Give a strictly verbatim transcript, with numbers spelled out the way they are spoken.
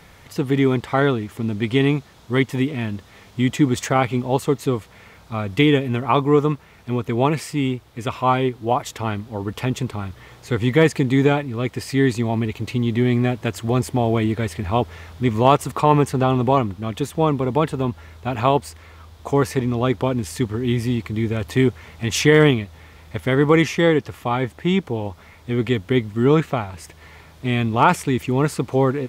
It's a video entirely from the beginning right to the end. YouTube is tracking all sorts of uh, data in their algorithm, and what they want to see is a high watch time or retention time. So if you guys can do that, and you like the series, and you want me to continue doing that, that's one small way you guys can help. Leave lots of comments down on the bottom, not just one, but a bunch of them. That helps. Of course, hitting the like button is super easy. You can do that too. And sharing it. If everybody shared it to five people, it would get big really fast. And lastly, if you want to support